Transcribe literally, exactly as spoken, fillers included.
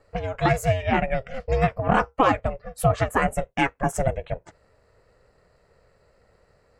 Utilise ചെയ്യുകയാണെങ്കിൽ നിങ്ങൾക്ക് ഉറപ്പായിട്ടും സോഷ്യൽ സയൻസിൽ എ പ്ലസ് ലഭിക്കും.